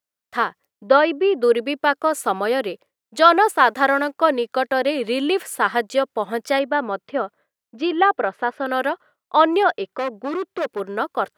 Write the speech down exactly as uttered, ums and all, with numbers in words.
ଥା ଦୈବୀ ଦୁର୍ବିପାକ ସମୟରେ ଜନସାଧାରଣଙ୍କ ନିକଟରେ ରିଲିଫ୍ ସାହାଯ୍ୟ ପହଞ୍ଚାଇବା ମଧ୍ୟ ଜିଲ୍ଲା ପ୍ରଶାସନର ଅନ୍ୟ ଏକ ଗୁରୁତ୍ୱପୂର୍ଣ୍ଣ କର୍ତ୍ତବ୍ୟ ।